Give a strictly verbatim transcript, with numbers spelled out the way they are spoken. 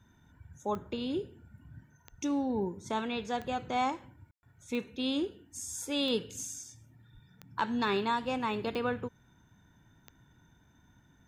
Forty two, seven eight ज़ार क्या होता है फिफ्टी सिक्स। अब नाइन आ गया, नाइन का टेबल टू